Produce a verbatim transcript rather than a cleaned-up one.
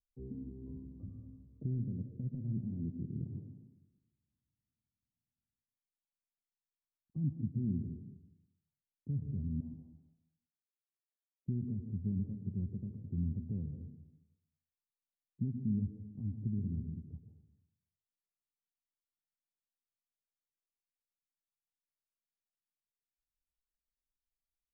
Kuuntelet Otavan äänikirjaa. Antti Tuuri. Pohjanmaa. Julkaistu vuonna kaksituhattakaksikymmentäkolme. Lukija Antti Virmavirta.